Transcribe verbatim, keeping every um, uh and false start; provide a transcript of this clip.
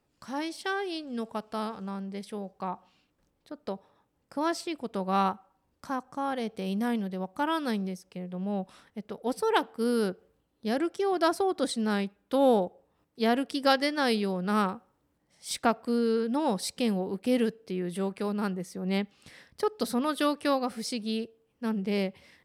会社員の方なんでしょうか。ちょっと詳しいことが書かれていないのでわからないんですけれども、えっと、おそらくやる気を出そうとしないとやる気が出ないような資格の試験を受けるっていう状況なんですよね。ちょっとその状況が不思議なんで、